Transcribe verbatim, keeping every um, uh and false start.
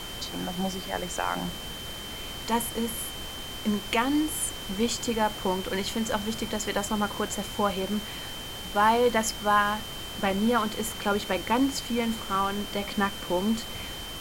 Das muss ich ehrlich sagen. Das ist ein ganz wichtiger Punkt und ich finde es auch wichtig, dass wir das nochmal kurz hervorheben, weil das war bei mir und ist, glaube ich, bei ganz vielen Frauen der Knackpunkt.